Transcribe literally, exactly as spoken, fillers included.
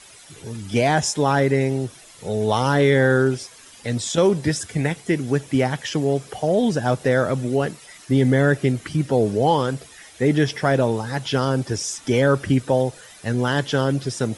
gaslighting, liars, and so disconnected with the actual polls out there of what the American people want. They just try to latch on to scare people and latch on to some